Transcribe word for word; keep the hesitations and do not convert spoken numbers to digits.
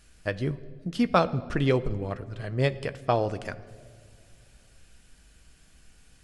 Had you? And keep out in pretty open water, that I mayn't get fouled again.